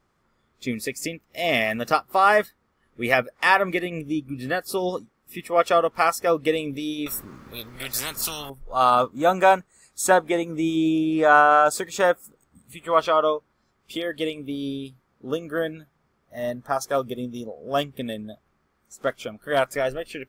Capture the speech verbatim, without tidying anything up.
June sixteenth. And the top five, we have Adam getting the Gujanetzel, Future Watch Auto Pascal getting the Gujanetzel uh, Young Gun, Seb getting the uh, Sergachev Future Watch Auto, Pierre getting the Lindgren, and Pascal getting the Lankinen Spectrum. Congrats, guys. Make sure to